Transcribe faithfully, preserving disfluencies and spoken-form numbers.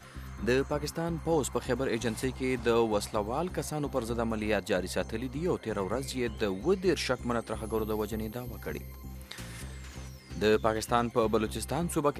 د پاکستان پوز په خبر ایجنسی کې د وسلوال کسانو پر ضد عملیات جاري ساتلي دي او تېره ورځ یې د اووه دېرش شکمنه ترهګرو د وژنې دعوه کړې. د پاکستان په بلوچستان صوبه کې